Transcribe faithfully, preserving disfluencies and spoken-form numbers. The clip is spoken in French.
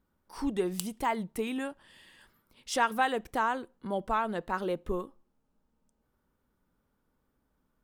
coup de vitalité, là. Je suis arrivée à l'hôpital, mon père ne parlait pas.